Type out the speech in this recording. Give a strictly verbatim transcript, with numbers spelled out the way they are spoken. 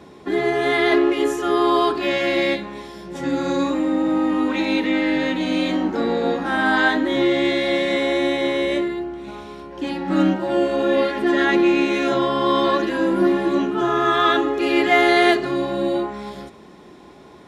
내 빛 속에 주 우리를 인도하네. 깊은 골짜기 어두운 밤길에도